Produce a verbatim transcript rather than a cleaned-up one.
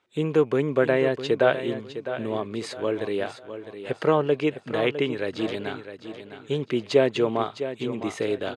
ᱤᱧ ᱫᱚ ᱵᱟᱹᱧ ᱵᱟᱰᱟᱭᱟ ᱪᱮᱫᱟᱜ ᱤᱧ ᱱᱚᱣᱟ ᱢᱤᱥ ᱳᱣᱟᱨᱞᱰ ᱨᱮᱭᱟᱜ ᱦᱮᱯᱨᱟᱣ ᱞᱟᱹᱜᱤᱫ ᱰᱟᱭᱮᱴ ᱤᱧ ᱨᱟᱹᱡᱤ ᱞᱮᱱᱟ᱾ ᱤᱧ ᱯᱤᱡᱡᱟ ᱡᱚᱢᱟᱜ ᱤᱧ ᱫᱤᱥᱟᱹᱭᱮᱫᱟ